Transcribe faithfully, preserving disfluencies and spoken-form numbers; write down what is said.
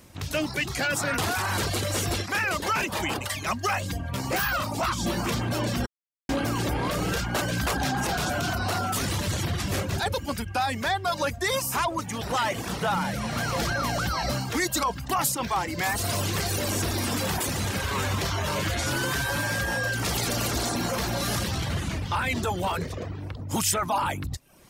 Stupid cousin! Man, I'm ready for you, Nikki. I'm ready! I don't want to die, man. Not like this. How would you like to die? We need to go bust somebody, man. I'm the one who survived.